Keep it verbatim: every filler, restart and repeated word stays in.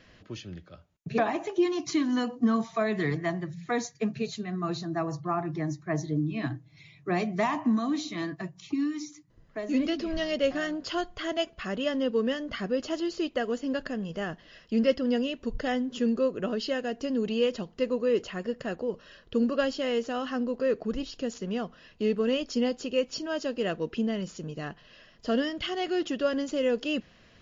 보십니까? I think you need to look no further than the first impeachment motion that was brought against President Yoon, right? That motion accused 윤 대통령에 대한 첫 탄핵 발의안을 보면 답을 찾을 수 있다고 생각합니다. 윤 대통령이 북한, 중국, 러시아 같은 우리의 적대국을 자극하고 동북아시아에서 한국을 고립시켰으며 일본의 지나치게 친화적이라고 비난했습니다. 저는 탄핵을 주도하는 세력이